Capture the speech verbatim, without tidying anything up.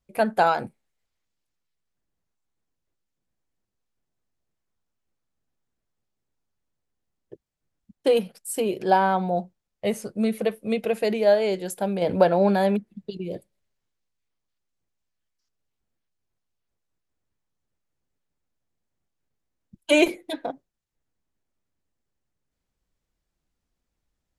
cantaban. Sí, sí, la amo. Es mi, fre- mi preferida de ellos también. Bueno, una de mis preferidas. Sí,